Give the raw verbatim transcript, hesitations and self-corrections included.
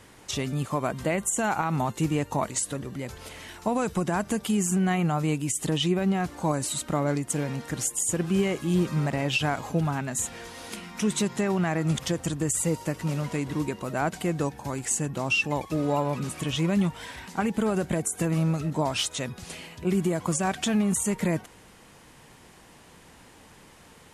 će njihova deca, a motiv je koristoljublje. Ovo je podatak iz najnovijeg istraživanja koje su sproveli Crveni krst Srbije i mreža Humanas. Čućete u narednih četrdesetak minuta i druge podatke do kojih se došlo u ovom istraživanju, ali prvo da predstavim gošće. Lidija Kozarčanin, sekretar